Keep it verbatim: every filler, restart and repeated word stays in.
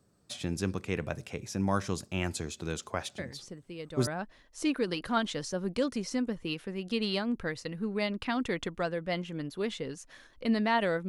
questions implicated by the case and Marshall's answers to those questions. Said Theodora, was secretly conscious of a guilty sympathy for the giddy young person who ran counter to Brother Benjamin's wishes in the matter of